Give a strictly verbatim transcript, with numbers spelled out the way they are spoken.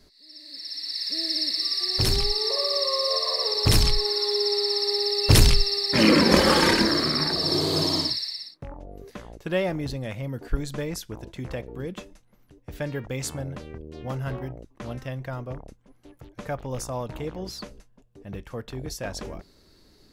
Today I'm using a Hamer Cruise bass with a two-tech bridge, a Fender Bassman one hundred one ten combo, a couple of solid cables, and a Tortuga Sasquatch.